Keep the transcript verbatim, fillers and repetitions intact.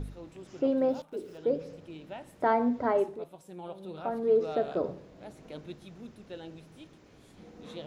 three-mesh-six time type convey circle. Là, c'est qu'un petit bout de toute la linguistique.